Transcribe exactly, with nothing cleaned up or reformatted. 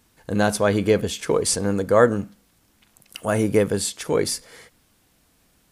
And that's why he gave us choice. And in the garden, why he gave us choice.